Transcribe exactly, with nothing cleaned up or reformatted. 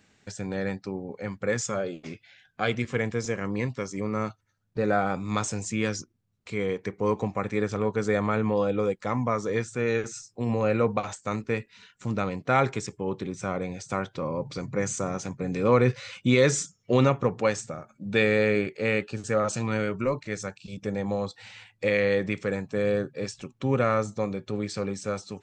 tener en tu empresa y hay diferentes herramientas y una de las más sencillas que te puedo compartir es algo que se llama el modelo de Canvas. Este es un modelo bastante fundamental que se puede utilizar en startups, empresas, emprendedores y es una propuesta de, eh, que se basa en nueve bloques. Aquí tenemos eh, diferentes estructuras donde tú visualizas tu